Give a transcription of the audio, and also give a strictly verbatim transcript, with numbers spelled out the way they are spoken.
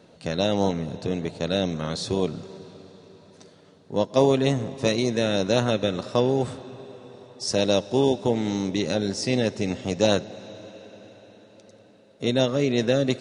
كلامهم يأتون بكلام معسول. وقوله فإذا ذهب الخوف سلقوكم بألسنة حداد إلى غير ذلك